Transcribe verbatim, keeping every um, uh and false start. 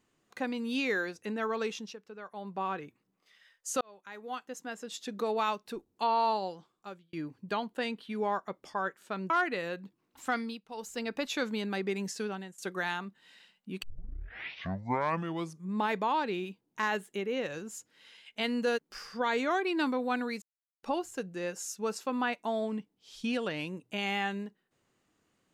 coming years in their relationship to their own body. So I want this message to go out to all of you. Don't think you are apart from started from me posting a picture of me in my bathing suit on Instagram. You can, it was my body as it is. And the priority number one reason I posted this was for my own healing and